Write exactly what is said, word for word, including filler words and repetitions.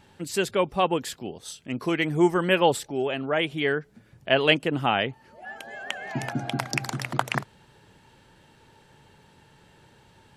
Francisco Public Schools, including Hoover Middle School and right here at Lincoln High.